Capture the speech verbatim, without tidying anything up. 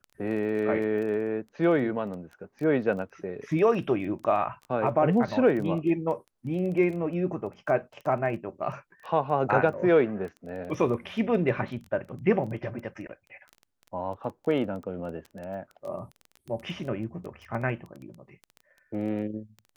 えーはい、強い馬なんですか？強いじゃなくて。強いというか、はい、暴れ面白い馬。人間の、人間の言うことを聞か、聞かないとか。はは、我が強いんですね。そうそう、気分で走ったりと、でもめちゃめちゃ強いみたいな。ああ、かっこいいなんか馬ですね。あもう騎士の言うことを聞かないとか言うので。へ